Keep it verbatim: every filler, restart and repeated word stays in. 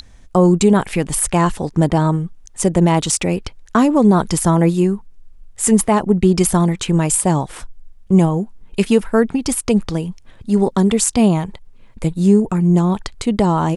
"Oh, do not fear the scaffold, madame," said the magistrate. "I will not dishonor you, since that would be dishonor to myself. No, if you have heard me distinctly, you will understand that you are not to die